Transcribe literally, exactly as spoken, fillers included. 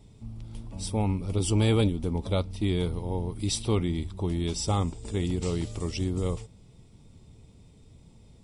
svom razumevanju demokratije, o istoriji koju je sam kreirao i proživeo.